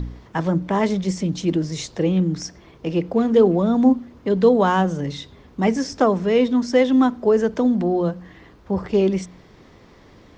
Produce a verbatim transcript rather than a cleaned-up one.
A vantagem de sentir os extremos é que quando eu amo, eu dou asas, mas isso talvez não seja uma coisa tão boa, porque eles